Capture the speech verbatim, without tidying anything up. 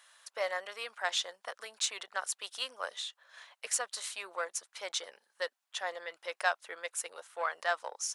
been under the impression that Ling Chu did not speak English, except a few words of Pidgin that Chinamen pick up through mixing with foreign devils.